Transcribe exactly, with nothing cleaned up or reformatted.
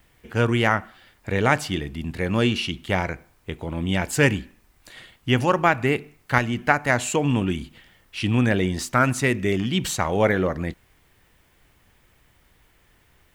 căruia relațiile dintre noi și chiar economia țării. E vorba de calitatea somnului și, în unele instanțe, de lipsa orelor necesare